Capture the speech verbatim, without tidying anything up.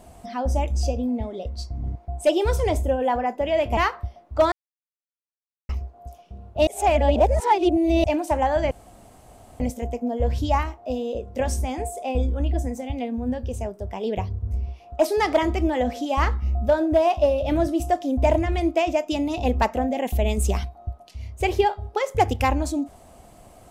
Hauser Sharing Knowledge. Seguimos en nuestro laboratorio de cara con hemos hablado de nuestra tecnología eh, TrustSense, el único sensor en el mundo que se autocalibra. Es una gran tecnología donde eh, hemos visto que internamente ya tiene el patrón de referencia. Sergio, ¿puedes platicarnos un